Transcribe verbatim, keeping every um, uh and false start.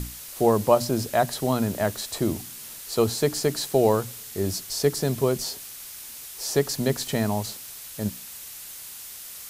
for buses X one and X two. So six six four is six inputs, six mix channels, and